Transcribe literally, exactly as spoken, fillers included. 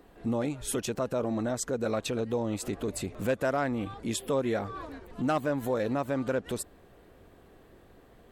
Noi, societatea românească, de la cele două instituții, veteranii, istoria, n-avem voie, n-avem dreptul